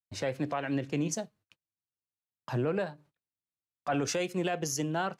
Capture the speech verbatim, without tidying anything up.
شايفني طالع من الكنيسة؟ قال له لا. قال له شايفني لابس زنار